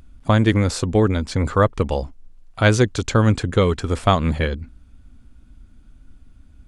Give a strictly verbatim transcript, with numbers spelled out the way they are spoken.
Finding the subordinates incorruptible, Isaac determined to go to the fountainhead.